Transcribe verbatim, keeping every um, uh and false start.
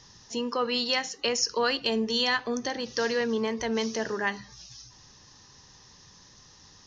Cinco Villas es hoy en día un territorio eminentemente rural.